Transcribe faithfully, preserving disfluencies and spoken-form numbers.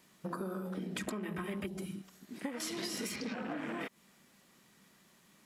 Donc, euh, du coup, on n'a pas répété.